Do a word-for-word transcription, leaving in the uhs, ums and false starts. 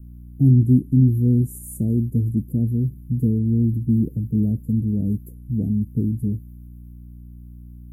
On the inverse side of the cover, there will be a black and white one-pager.